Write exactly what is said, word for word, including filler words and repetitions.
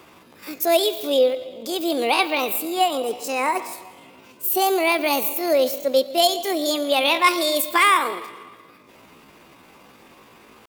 So if we give him reverence here in the church, same reverence too is to be paid to him wherever he is found.